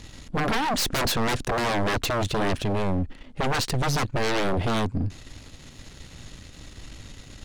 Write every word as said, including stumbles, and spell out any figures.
When Graham Spencer left the mill that Tuesday afternoon, it was to visit Marian Hayden.